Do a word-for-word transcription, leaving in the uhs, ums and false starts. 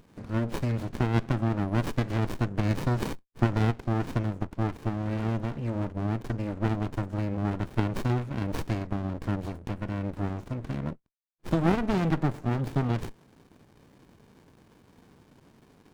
group seems attractive on a risk-adjusted basis for that portion of the portfolio that you would want to be relatively more defensive and stable in terms of dividend growth and payment. So why did they underperform so much?